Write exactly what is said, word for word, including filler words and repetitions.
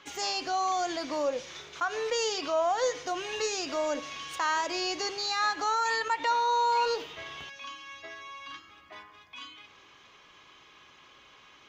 से गोल गोल, हम भी गोल तुम भी गोल, सारी दुनिया गोल मटोल।